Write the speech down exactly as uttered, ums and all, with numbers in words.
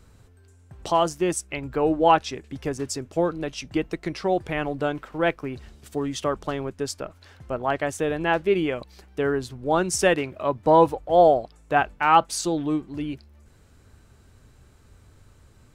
Pause this and go watch it, because it's important that you get the control panel done correctly before you start playing with this stuff. But like I said in that video, there is one setting above all that absolutely